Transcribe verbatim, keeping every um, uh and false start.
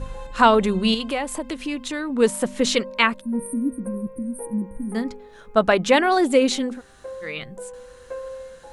How do we guess at the future with sufficient accuracy to do this in the present, but by generalization from experience?